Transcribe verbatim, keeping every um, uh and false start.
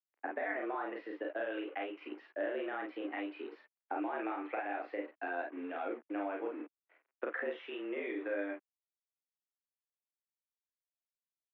And bearing in mind this is the early eighties, early nineteen eighties, and my mum flat out said, uh, no, no I wouldn't. Because she knew the